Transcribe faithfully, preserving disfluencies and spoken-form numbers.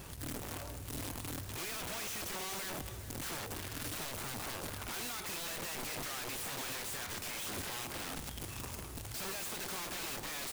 Do we have a point shoot thermometer? Cool. Cool, cool, cool. I'm not going to let that get dry before my next application of compound. So that's put the compound in the pan.